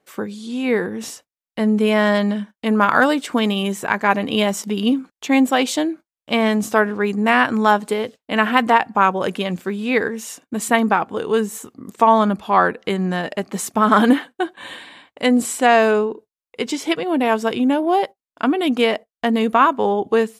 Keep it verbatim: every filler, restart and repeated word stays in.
for years. And then in my early twenties, I got an E S V translation and started reading that and loved it. And I had that Bible again for years, the same Bible. It was falling apart in the at the spine. And so it just hit me one day. I was like, you know what? I'm going to get a new Bible with